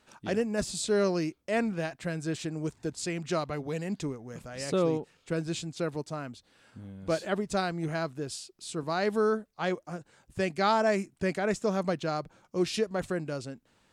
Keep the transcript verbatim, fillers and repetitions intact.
Yeah. I didn't necessarily end that transition with the same job I went into it with. I so, actually transitioned several times. Yes. But every time you have this survivor, I uh, thank God I thank God I still have my job. Oh shit, my friend doesn't.